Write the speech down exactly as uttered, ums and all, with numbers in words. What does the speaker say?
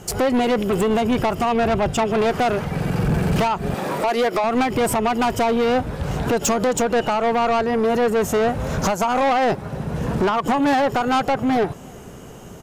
इस पर मेरी ज़िंदगी करता हूँ मेरे बच्चों को लेकर क्या। और ये गवर्नमेंट ये समझना चाहिए कि छोटे छोटे कारोबार वाले मेरे जैसे हज़ारों है, लाखों में है कर्नाटक में।